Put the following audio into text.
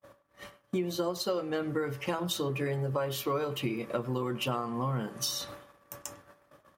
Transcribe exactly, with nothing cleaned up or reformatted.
He was also a member of council during the Viceroyalty of Lord John Lawrence.